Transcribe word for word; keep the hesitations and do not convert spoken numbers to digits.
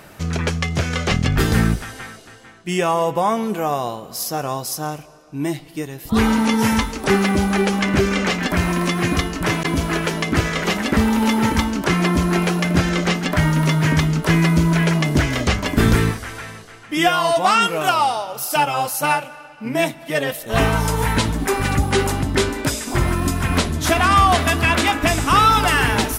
بیابان را سراسر مه گرفته بیابان را سراسر مه گرفته چراغ قریه پنهان است